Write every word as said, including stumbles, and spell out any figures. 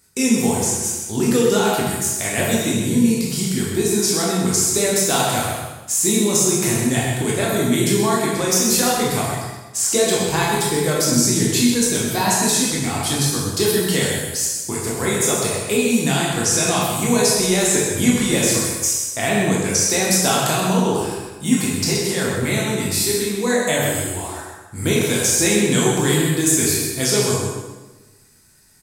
Invoices, legal documents, and everything you need to keep your business running with Stamps dot com. Seamlessly connect with every major marketplace and shopping cart. Schedule package pickups and see your cheapest and fastest shipping options from different carriers, with the rates up to eighty-nine percent off U S P S and U P S rates. And with the Stamps dot com mobile app, you can take care of mailing and shipping wherever you are. Make the same no-brainer decision as over